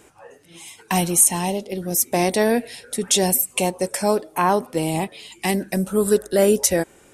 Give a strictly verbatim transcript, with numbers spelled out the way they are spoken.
I decided it was better to just get the code out there and improve it later.